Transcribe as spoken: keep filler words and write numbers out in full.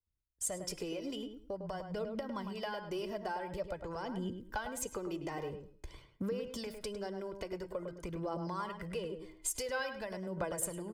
ಸಂಚಿಕೆಯಲ್ಲಿ ಒಬ್ಬ ದೊಡ್ಡ ಮಹಿಳಾ ದೇಹದಾರ್ಢ್ಯಪಟುವಾಗಿ ಕಾಣಿಸಿಕೊಂಡಿದ್ದಾರೆ. ವೇಟ್ ಲಿಫ್ಟಿಂಗ್ ಅನ್ನು ತೆಗೆದುಕೊಳ್ಳುತ್ತಿರುವ ಮಾರ್ಗ್ಗೆ ಸ್ಟೆರಾಯ್ಡ್ಗಳನ್ನು ಬಳಸಲು